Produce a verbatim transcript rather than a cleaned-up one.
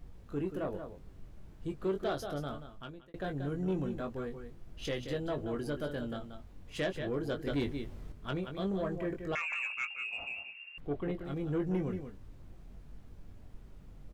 करीत रावप। ही करता आसतना आमी तेका नडणी म्हणटा पळय, शेत जेन्ना व्हड जाता तेन्ना शेत व्हड जातकीर आमी अनवॉन्टेड प्लांट कोंकणीत आमी नडणी म्हणटा।